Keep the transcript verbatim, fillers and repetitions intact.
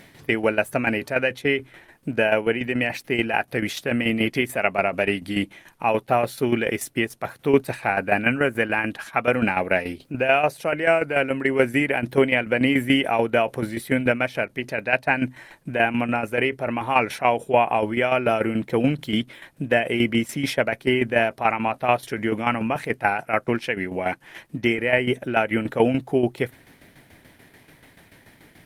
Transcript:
د ولسمه نیټه ده چې د ورید میاشتې له اته ویشتمې نیټې سره برابرېږي او تاسو له اس پی اس پښتو څخه د نن ورځې لاند خبرونه اورئ. د استرالیا د لومړي وزیر انټونی البنيزي او د اپوزیسیون د مشر پیټر ډاټن د مناظرې پر مهال شاوخوا اویا لارونکوونکي د ای بي سي شبکې د پاراماتا سټوډیوګانو مخې ته راټول شوي وو. ډیری لارونکوونکو کې